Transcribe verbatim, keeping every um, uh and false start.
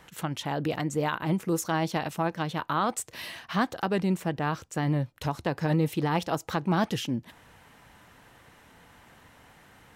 von Shelby ein sehr einflussreicher, erfolgreicher Arzt, hat aber den Verdacht, seine Tochter könne vielleicht aus pragmatischen